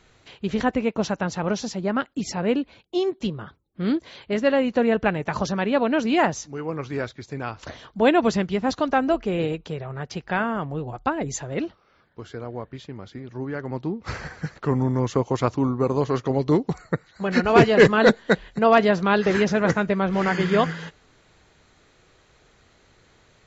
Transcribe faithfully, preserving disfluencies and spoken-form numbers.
Y fíjate qué cosa tan sabrosa, se llama Isabel Íntima. ¿Mm? Es de la editorial Planeta. José María, buenos días. Muy buenos días, Cristina. Bueno, pues empiezas contando que, que era una chica muy guapa, Isabel. Pues era guapísima, sí, rubia como tú, con unos ojos azul verdosos como tú. Bueno, no vayas mal, no vayas mal, debía ser bastante más mona que yo.